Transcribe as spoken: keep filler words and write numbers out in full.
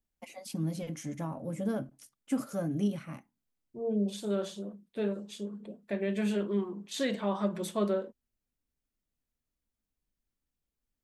申请那些执照，我觉得就很厉害。嗯，是的，是的，对的，是的，对，感觉就是嗯，是一条很不错的